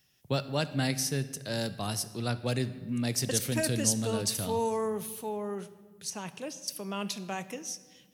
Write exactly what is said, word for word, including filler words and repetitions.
What what makes it uh, bicycle, like what it makes it it's different to a normal hotel? It's purpose-built for for cyclists, for mountain bikers.